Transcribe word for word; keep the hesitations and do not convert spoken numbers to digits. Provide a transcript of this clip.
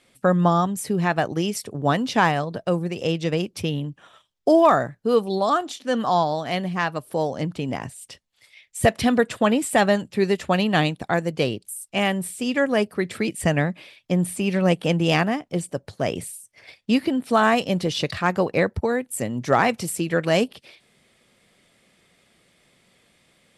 for moms who have at least one child over the age of eighteen or who have launched them all and have a full empty nest. September twenty-seventh through the twenty-ninth are the dates, and Cedar Lake Retreat Center in Cedar Lake, Indiana is the place. You can fly into Chicago airports and drive to Cedar Lake.